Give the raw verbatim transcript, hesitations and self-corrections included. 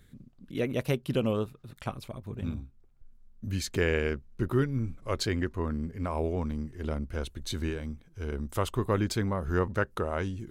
jeg, jeg kan ikke give dig noget klart svar på det endnu. Mm. Vi skal begynde at tænke på en, en afrunding eller en perspektivering. Øhm, først kunne jeg godt lige tænke mig at høre, hvad gør I